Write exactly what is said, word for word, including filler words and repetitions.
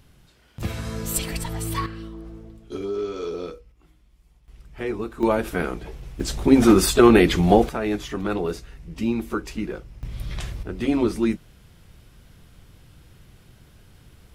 Secrets of the South. Uh. Hey, look who I found. It's Queens of the Stone Age multi-instrumentalist Dean Fertitta. Now, Dean was lead